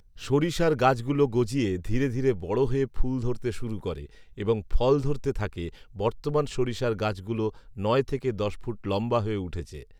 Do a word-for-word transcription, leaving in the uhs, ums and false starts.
সরিষার গাছগুলো গজিয়ে ধীরে ধীরে বড় হয়ে ফুল ধরতে শুরু করে এবং ফল ধরতে থাকে। বর্তমান সরিষার গাছগুলো নয় থেকে দশ ফুট লম্বা হয়ে উঠেছে